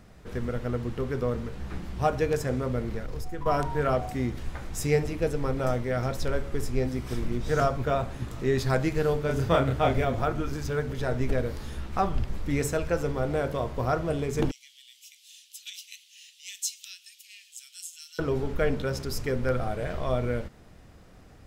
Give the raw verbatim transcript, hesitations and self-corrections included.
थे, मेरा ख्याल है भुट्टो के दौर में हर जगह सिनेमा बन गया। उसके बाद फिर आपकी सीएनजी का ज़माना आ गया, हर सड़क पे सीएनजी खुल गई। फिर आपका ये शादी घरों का ज़माना आ गया, हर दूसरी सड़क पे शादी घर है। अब पीएसएल का ज़माना है तो आपको हर महल्ले से लोगों का इंटरेस्ट उसके अंदर आ रहा है। और